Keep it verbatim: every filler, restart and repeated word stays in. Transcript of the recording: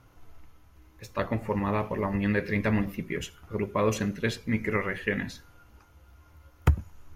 Está conformada por la unión de treinta municipios, agrupados en tres microrregiones.